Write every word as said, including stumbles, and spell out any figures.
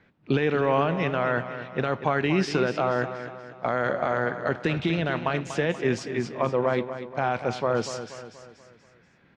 later on in our in our parties, so that our our our, our thinking and our mindset is is on the right path as far as